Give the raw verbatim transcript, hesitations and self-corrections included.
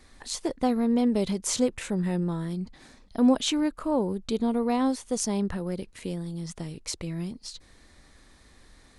Much that they remembered had slipped from her mind, and what she recalled did not arouse the same poetic feeling as they experienced.